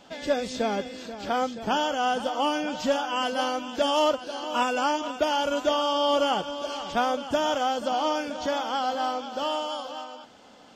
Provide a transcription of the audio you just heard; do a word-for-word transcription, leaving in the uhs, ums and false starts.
کشد کمتر از آن که علمدار علم بردارد، کمتر از آن که علمدار